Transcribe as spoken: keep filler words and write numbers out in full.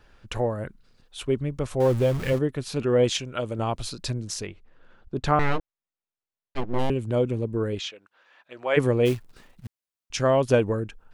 torrent, sweeping before them every consideration of an opposite tendency. The tyrant of no deliberation, and Waverley, Charles Edward,